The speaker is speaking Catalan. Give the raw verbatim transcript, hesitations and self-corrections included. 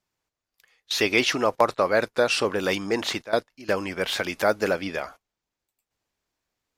Segueix una porta oberta sobre la immensitat i la universalitat de la vida.